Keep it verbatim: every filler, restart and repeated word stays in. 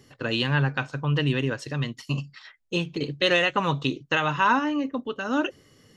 traían a la casa con delivery, básicamente. Este, pero era como que trabajaba en el computador